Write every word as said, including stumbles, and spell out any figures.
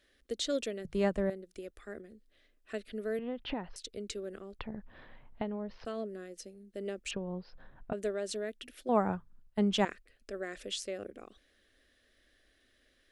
The children at the other end of the apartment had converted a chest into an altar and were solemnizing the nuptials of the resurrected Flora and Jack, the raffish sailor doll.